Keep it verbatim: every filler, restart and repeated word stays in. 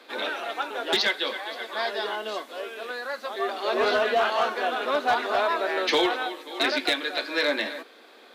पीछे हट जाओ। छोड़, इसी कैमरे तक दे रहने हैं।